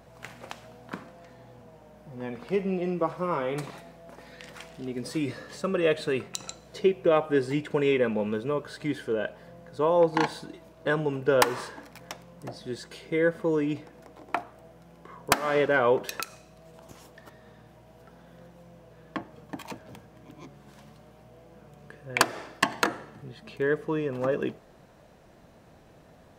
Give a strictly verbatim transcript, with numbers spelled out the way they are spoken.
And then hidden in behind, and you can see somebody actually taped off this Z twenty-eight emblem. There's no excuse for that, because all this emblem does is just carefully pry it out. Okay, just carefully and lightly